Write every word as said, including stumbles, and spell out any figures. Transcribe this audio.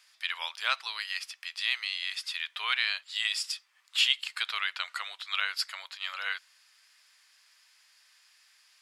перевал Дятлова, есть эпидемия, есть территория, есть чики, которые там кому-то нравятся, кому-то не нравятся.